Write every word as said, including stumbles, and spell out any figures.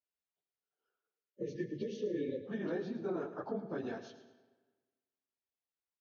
Els diputats tenien el privilegi d'anar acompanyats